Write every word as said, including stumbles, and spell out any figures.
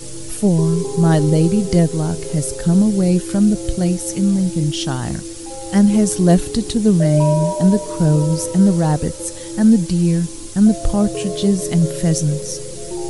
For my Lady Dedlock has come away from the place in Lincolnshire, and has left it to the rain, and the crows, and the rabbits, and the deer, and the partridges and pheasants.